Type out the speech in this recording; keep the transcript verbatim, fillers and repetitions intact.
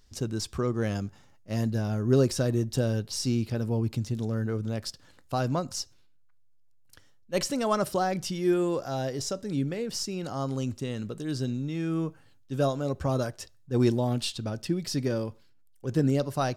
to this program, and uh, really excited to see kind of what we continue to learn over the next five months. Next thing I want to flag to you uh, is something you may have seen on LinkedIn, but there's a new developmental product that we launched about two weeks ago within the Amplify